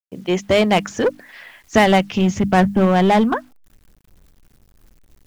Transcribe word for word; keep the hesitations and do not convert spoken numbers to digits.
de esta de Naxu, o sea, la que se pasó al alma.